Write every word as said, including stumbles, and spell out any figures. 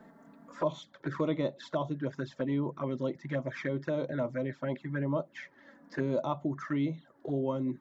First, before I get started with this video, I would like to give a shout out and a very thank you very much to Apple Tree oh one